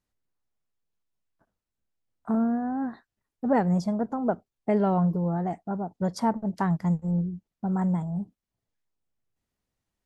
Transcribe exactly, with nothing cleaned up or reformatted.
อ๋อแล้วแบบนี้ฉันก็ต้องแบบไปลองดูแล้วแหละว่าแบบรสชาติมันต่างกันประมาณไหน